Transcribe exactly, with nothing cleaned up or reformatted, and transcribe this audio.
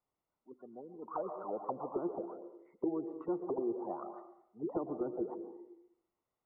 With the name of the price call from Progressive. It works just the way it sounds. You tell Progressive